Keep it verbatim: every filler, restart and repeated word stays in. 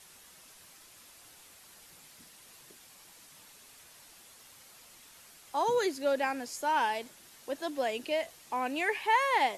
Always go down the slide with a blanket on your head.